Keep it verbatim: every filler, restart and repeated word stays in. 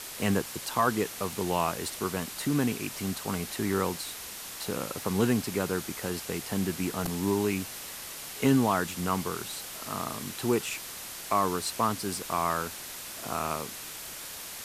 and that the target of the law is to prevent too many eighteen, twenty-two-year-olds to, from living together because they tend to be unruly in large numbers, um, to which our responses are, uh,